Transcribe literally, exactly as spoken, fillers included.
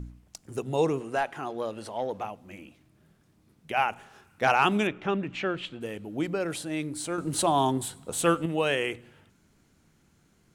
the motive of that kind of love is all about me. God, God, I'm going to come to church today, but we better sing certain songs a certain way